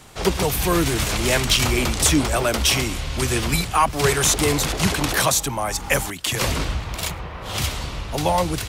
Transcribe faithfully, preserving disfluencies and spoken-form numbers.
Look no further than the M G eighty-two L M G. With elite operator skins, you can customize every kill. Along with